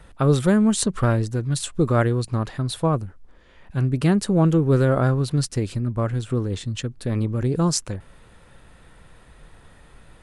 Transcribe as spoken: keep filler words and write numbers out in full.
I was very much surprised that Mister Bugatti was not Ham's father, and began to wonder whether I was mistaken about his relationship to anybody else there.